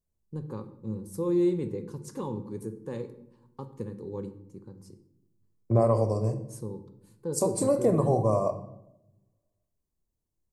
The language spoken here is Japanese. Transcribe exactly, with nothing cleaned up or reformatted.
なんか、うん、そういう意味で価値観は僕絶対合ってないと終わりっていう感じ。なるほどね。そう。だからちょっとそっちの意見の逆に、方が